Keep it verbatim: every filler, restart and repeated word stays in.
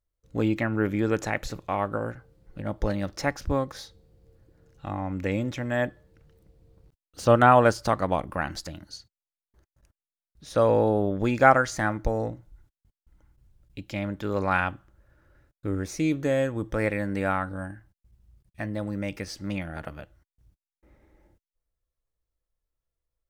where you can review the types of agar, you know, plenty of textbooks, um, the internet. So now let's talk about gram stains. So we got our sample. It came into the lab. We received it, we played it in the agar, and then we make a smear out of it.